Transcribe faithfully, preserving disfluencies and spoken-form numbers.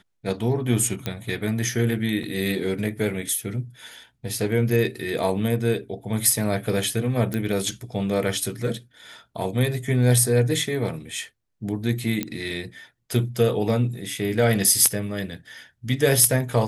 Ya doğru diyorsun kanka. Ya ben de şöyle bir e, örnek vermek istiyorum. Mesela benim de e, Almanya'da okumak isteyen arkadaşlarım vardı. Birazcık bu konuda araştırdılar. Almanya'daki üniversitelerde şey varmış. Buradaki e, tıpta olan şeyle aynı, sistemle aynı. Bir dersten kalk